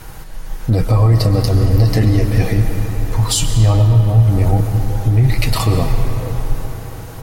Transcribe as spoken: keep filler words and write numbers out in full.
La parole est à Madame Nathalie Appéré, pour soutenir l'amendement numéro mille quatre-vingts.